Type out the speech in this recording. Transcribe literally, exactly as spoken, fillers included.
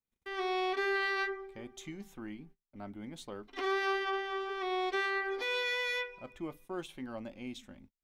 Okay, two, three, and I'm doing a slur. Up to a first finger on the A string.